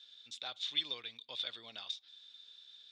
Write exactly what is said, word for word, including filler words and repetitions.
and stop freeloading off everyone else.